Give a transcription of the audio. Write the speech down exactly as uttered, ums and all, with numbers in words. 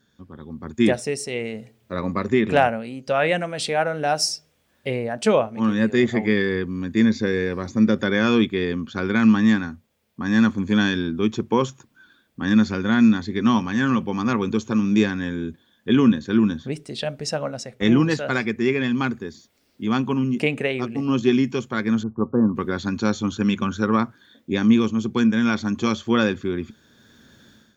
¿no? Para compartir. Te haces, eh, para compartir. Claro, y todavía no me llegaron las eh, anchoas. Bueno, ya te dije Raúl. que me tienes eh, bastante atareado y que saldrán mañana. Mañana funciona el Deutsche Post, mañana saldrán, así que no, mañana no lo puedo mandar, porque entonces están un día en el... El lunes, el lunes. ¿Viste? Ya empieza con las excusas. El lunes para que te lleguen el martes. Y van con, un, Qué increíble. Van con unos hielitos para que no se estropeen, porque las anchoas son semiconserva y, amigos, no se pueden tener las anchoas fuera del frigorífico.